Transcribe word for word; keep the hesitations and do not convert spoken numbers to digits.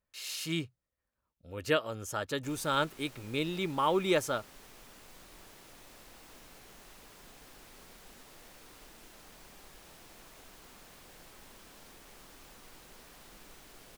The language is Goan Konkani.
शी, म्हज्या अनसाच्या ज्युसांत एक मेल्ली मावली आसा.